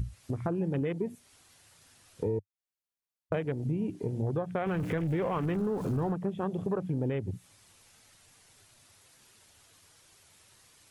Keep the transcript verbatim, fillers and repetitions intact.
محل ملابس جنبيه. الموضوع فعلا كان بيقع منه ان هو ما كانش عنده خبره في الملابس.